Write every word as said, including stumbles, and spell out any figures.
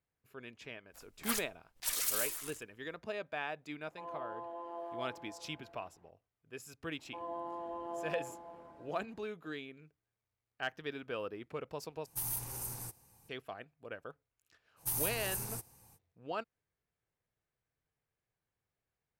for an enchantment. So two mana. All right, listen, if you're going to play a bad do-nothing card, you want it to be as cheap as possible. This is pretty cheap. It says one blue-green activated ability. Put a plus one plus... Okay, fine, whatever. When one